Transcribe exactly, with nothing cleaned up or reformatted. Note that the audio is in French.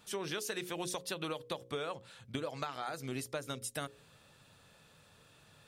Ça les fait ressortir de leur torpeur, de leur marasme, l'espace d'un petit instant.